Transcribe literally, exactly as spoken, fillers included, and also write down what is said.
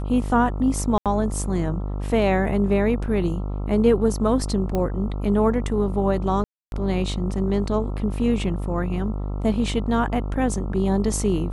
He thought me small and slim, fair and very pretty, and it was most important, in order to avoid long explanations and mental confusion for him, that he should not at present be undeceived.